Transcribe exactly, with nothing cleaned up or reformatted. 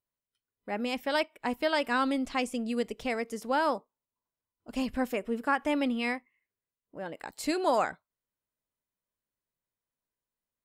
Remy, I feel like I feel like I'm enticing you with the carrots as well. Okay, perfect. We've got them in here. We only got two more.